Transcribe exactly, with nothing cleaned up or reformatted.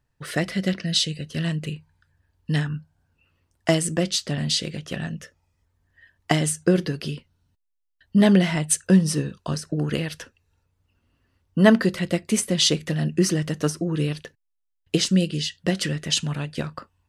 A fedhetetlenséget jelenti? Nem. Ez becstelenséget jelent. Ez ördögi. Nem lehetsz önző az Úrért. Nem köthetek tisztességtelen üzletet az Úrért, és mégis becsületes maradjak.